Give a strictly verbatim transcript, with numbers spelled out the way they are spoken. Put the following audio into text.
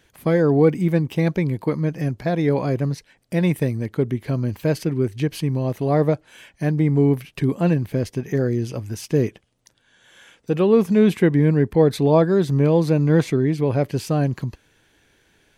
Firewood, even camping equipment and patio items, anything that could become infested with gypsy moth larvae and be moved to uninfested areas of the state. The Duluth News-Tribune reports loggers, mills, and nurseries will have to sign comp-